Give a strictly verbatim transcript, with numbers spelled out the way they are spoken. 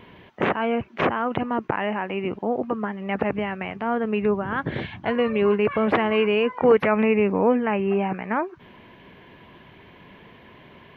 စာရွက်စာအုပ်ထဲမှာပါတဲ့ဟာလေးတွေကိုဥပမာနဲ့ဖတ်ပြရမယ်တော့သမီးတို့ကအဲ့လိုမျိုးလေးပုံစံလေးတွေကိုအကြောင်းလေးတွေကိုလိုက်ရေးရမယ်နော်